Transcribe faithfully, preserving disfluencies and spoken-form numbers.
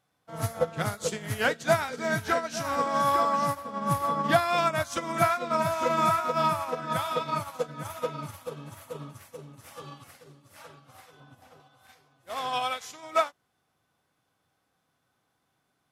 کسی یک لحظه جاشون یا رسول الله یا رسول الله